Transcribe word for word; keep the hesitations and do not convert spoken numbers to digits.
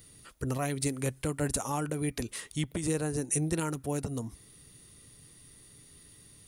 Pinarayi Vijayan get out അടിച്ച ആളുടെ വീട്ടിൽ ഇ പി ജയരാജൻ എന്തിനാണ് പോയതെന്നും